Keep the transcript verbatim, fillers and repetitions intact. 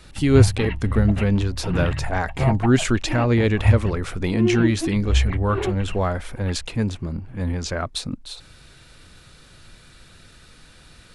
Few escaped the grim vengeance of that attack, and Bruce retaliated heavily for the injuries the English had worked on his wife and his kinsmen in his absence.